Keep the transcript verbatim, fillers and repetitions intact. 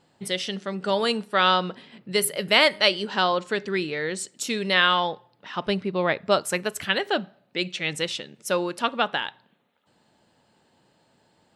transition from going from this event that you held for three years to now helping people write books. Like that's kind of a big transition. So talk about that.